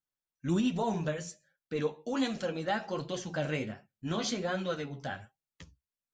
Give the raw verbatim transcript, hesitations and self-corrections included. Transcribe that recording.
Louis Bombers, pero una enfermedad cortó su carrera, no llegando a debutar.